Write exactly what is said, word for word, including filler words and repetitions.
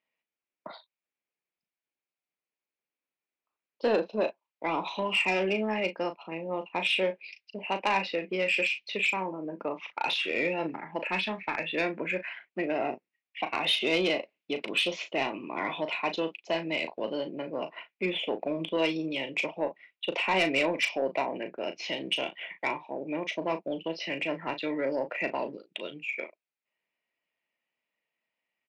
对对，然后还有另外一个朋友，他是就他大学毕业是去上了那个法学院嘛，然后他上法学院不是那个法学也也不是 S T E M 嘛，然后他就在美国的那个律所工作一年之后，就他也没有抽到那个签证，然后没有抽到工作签证，他就 relocate 到伦敦去了。